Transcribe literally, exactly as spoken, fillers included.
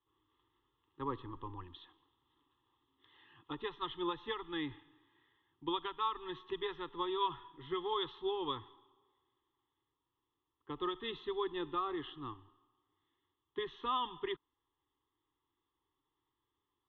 Давайте мы помолимся. Отец наш милосердный, благодарность Тебе за Твое живое Слово, которое Ты сегодня даришь нам. Ты сам приходишь.